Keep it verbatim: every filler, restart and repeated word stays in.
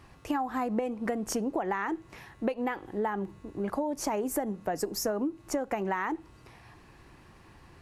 theo hai bên gân chính của lá. Bệnh nặng làm khô cháy dần và rụng sớm, trơ cành lá.